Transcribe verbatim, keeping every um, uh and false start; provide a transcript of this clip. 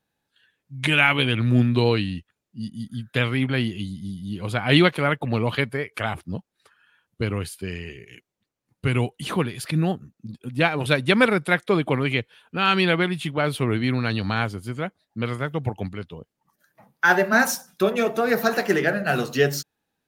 grave del mundo y, y, y, y terrible y, y, y, o sea, ahí va a quedar como el ojete Kraft, ¿no? Pero este, pero híjole, es que no, ya, o sea, ya me retracto de cuando dije, no, mira, Belichick va a sobrevivir un año más, etcétera, me retracto por completo. ¿eh? Además, Toño, todavía falta que le ganen a los Jets.